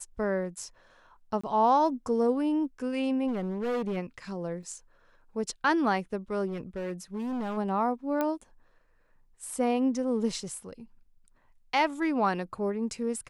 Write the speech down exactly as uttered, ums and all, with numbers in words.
birds of all glowing, gleaming, and radiant colors, which, unlike the brilliant birds we know in our world, sang deliciously, every one according to his